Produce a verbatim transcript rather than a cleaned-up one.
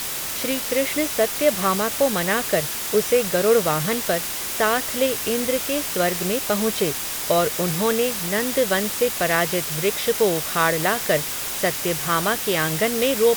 श्री कृष्ण सत्यभामा को मनाकर उसे गरुड़ वाहन पर साथ ले इंद्र के स्वर्ग में पहुँचे और उन्होंने नंदवन से पराजित वृक्ष को उखाड़ लाकर सत्यभामा के आंगन में रोप